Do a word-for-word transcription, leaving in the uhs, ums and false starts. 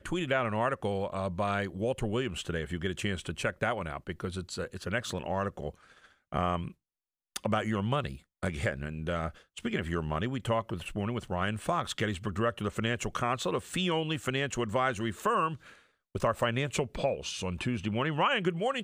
tweeted out an article uh, by Walter Williams today, if you get a chance to check that one out, because it's a, it's an excellent article um, about your money again. And uh, speaking of your money, we talked this morning with Ryan Fox, Gettysburg Director of the Financial Consult, a fee-only financial advisory firm, with our Financial Pulse on Tuesday morning. Ryan, good morning